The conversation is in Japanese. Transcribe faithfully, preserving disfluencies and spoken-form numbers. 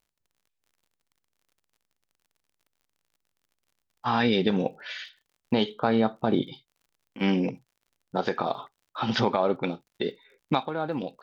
ああ、いえ、でも、ね、一回やっぱり、うん、なぜか肝臓が悪くなって、まあこれはでも